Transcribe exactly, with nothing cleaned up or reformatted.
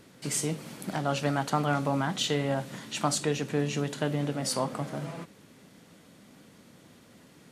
Ici. Alors, je vais m'attendre à un bon match et euh, je pense que je peux jouer très bien demain soir contre eux.